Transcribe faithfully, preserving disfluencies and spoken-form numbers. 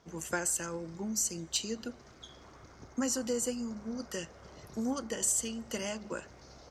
faça algum sentido, mas o desenho muda, muda sem trégua.